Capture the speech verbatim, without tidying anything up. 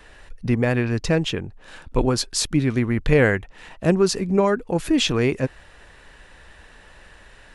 demanded attention, but was speedily repaired and was ignored officially.